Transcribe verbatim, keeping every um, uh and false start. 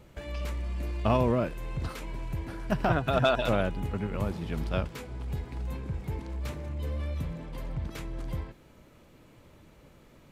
Oh, right. Sorry, I didn't, I didn't realise you jumped out.